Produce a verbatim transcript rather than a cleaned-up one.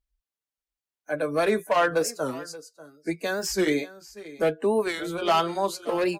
at a very far distance, we can see the two waves will almost cover